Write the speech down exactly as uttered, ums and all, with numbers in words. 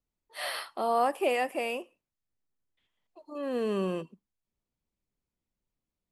哦，OK OK，嗯